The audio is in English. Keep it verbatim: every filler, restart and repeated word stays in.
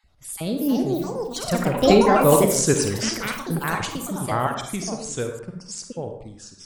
Sadie, she took a big gold scissors, a large piece of silk into small pieces.